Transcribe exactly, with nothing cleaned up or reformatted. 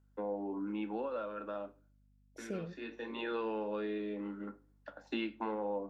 como mi boda, ¿verdad? Pero Sí. sí he tenido eh, así como